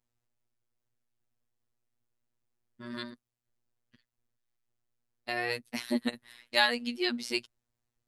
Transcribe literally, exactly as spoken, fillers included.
Hı hı. Evet. Yani gidiyor bir şekilde.